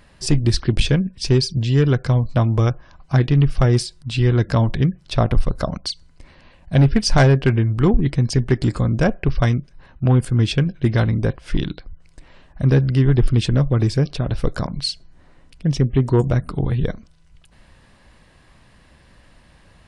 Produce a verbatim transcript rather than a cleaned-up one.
Basic description says G L account number identifies G L account in chart of accounts. And if it's highlighted in blue, you can simply click on that to find more information regarding that field. And that gives you a definition of what is a chart of accounts. You can simply go back over here.